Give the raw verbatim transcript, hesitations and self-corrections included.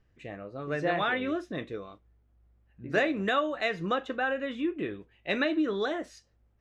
channels. I was exactly. like, then why are you listening to them? Exactly. They know as much about it as you do, and maybe less